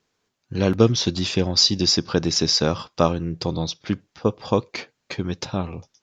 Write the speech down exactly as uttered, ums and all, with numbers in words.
L'album se différencie de ses prédécesseurs par une tendance plus pop rock que metal.